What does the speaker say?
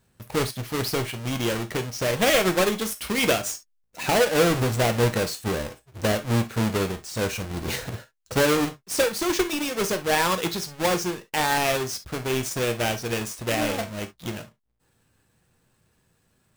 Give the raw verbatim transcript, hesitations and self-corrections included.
Of course, before social media, we couldn't say, hey, everybody, just tweet us. How old does that make us feel that we predated social media? Chloe? So, social media was around, it just wasn't as pervasive as it is today. Yeah. Like, you know.